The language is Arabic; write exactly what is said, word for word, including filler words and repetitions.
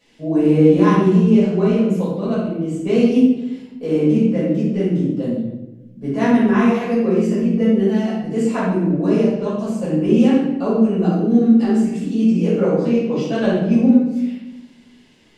ويعني هي هواية مفضلة بالنسبة لي آه، جدا جدا جدا. بتعمل معايا حاجة كويسة جدا، ان انا بتسحب من جوايا الطاقة السلبية اول ما اقوم امسك في ايدي ابرة وخيط واشتغل بيهم.